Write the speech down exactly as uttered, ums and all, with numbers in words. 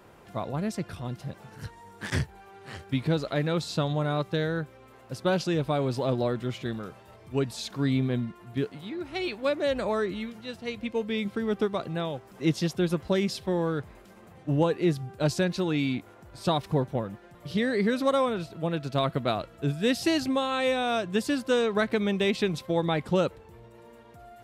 Bro, why did I say content? Because I know someone out there, especially if I was a larger streamer, would scream and be, you hate women or you just hate people being free with their body. No, it's just there's a place for what is essentially softcore porn. Here, here's what I wanted wanted to talk about. This is my uh, this is the recommendations for my clip.